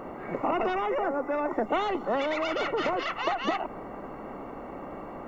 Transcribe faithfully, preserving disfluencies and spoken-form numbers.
No te vayas. No te vayas. ¡Ay!